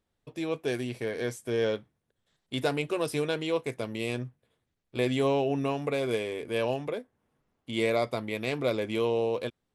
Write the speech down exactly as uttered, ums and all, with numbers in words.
motivo te dije, este, y también conocí a un amigo que también le dio un nombre de, de hombre y era también hembra, le dio